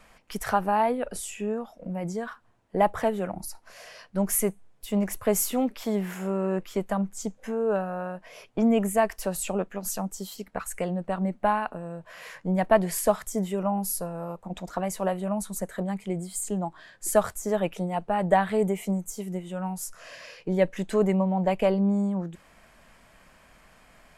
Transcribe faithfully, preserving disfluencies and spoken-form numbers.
qui travaille sur, on va dire, l'après-violence. Donc c'est une expression qui, veut, qui est un petit peu euh, inexacte sur le plan scientifique parce qu'elle ne permet pas, euh, il n'y a pas de sortie de violence. Euh, quand on travaille sur la violence, on sait très bien qu'il est difficile d'en sortir et qu'il n'y a pas d'arrêt définitif des violences. Il y a plutôt des moments d'accalmie ou de